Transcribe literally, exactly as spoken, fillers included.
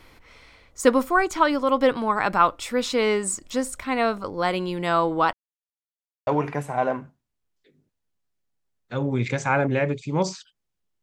So before I tell you a little bit more about Trish's, just kind of letting you know what أول كأس عالم. أول كأس عالم لعبت في مصر